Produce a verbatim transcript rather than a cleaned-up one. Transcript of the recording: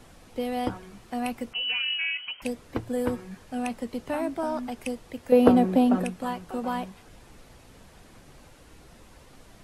Red, or I could could be blue, or I could be purple, I could be green or pink or black or white.